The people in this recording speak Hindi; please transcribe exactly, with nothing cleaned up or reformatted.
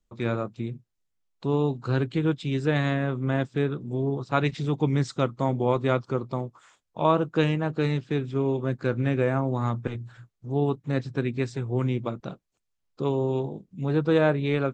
याद आती है। तो घर की जो चीजें हैं मैं फिर वो सारी चीजों को मिस करता हूँ, बहुत याद करता हूँ। और कहीं ना कहीं फिर जो मैं करने गया हूँ वहां पे वो उतने अच्छे तरीके से हो नहीं पाता। तो मुझे तो यार ये